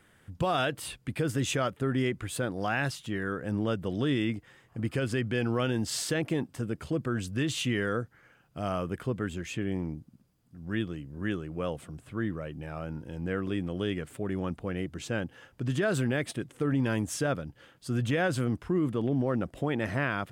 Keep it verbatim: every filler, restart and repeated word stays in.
But because they shot thirty-eight percent last year and led the league, and because they've been running second to the Clippers this year, uh, the Clippers are shooting really, really well from three right now, and, and they're leading the league at forty-one point eight percent. But the Jazz are next at thirty-nine point seven. So the Jazz have improved a little more than a point and a half,